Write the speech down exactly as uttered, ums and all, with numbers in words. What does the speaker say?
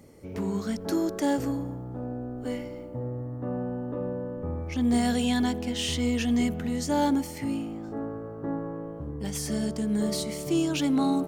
Pourrais tout avouer, je n'ai rien à cacher, je n'ai plus à me fuir. Lasse de me suffire, j'ai manqué